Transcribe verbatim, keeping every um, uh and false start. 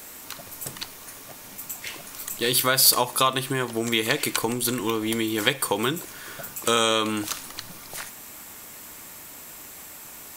Ja, ich weiß auch gerade nicht mehr, wo wir hergekommen sind oder wie wir hier wegkommen. Ähm...